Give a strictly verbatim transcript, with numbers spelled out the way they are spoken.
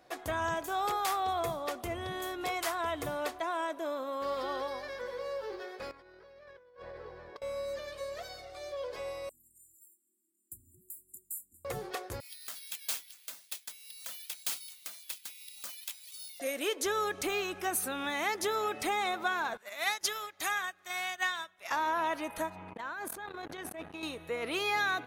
लौटा दो दिल मेरा लौटा दो। तेरी झूठी कसमें झूठे वादे झूठा तेरा प्यार था, ना समझ सकी तेरी आँख